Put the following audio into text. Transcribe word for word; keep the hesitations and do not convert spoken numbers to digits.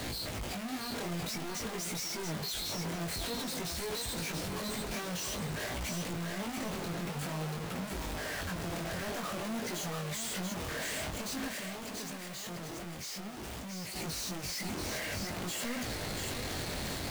Ένα άτομο υψηλής ευαισθησίας, όπου αυτό το στοιχείο της προσωπικότητάς του εντυμώνει από τον περιβάλλον του, από τα μακρά τα χρόνια της ζωής του, έχει τα φαινόμενα να ισορροπήσει, να ευτυχήσει, να προσφέρει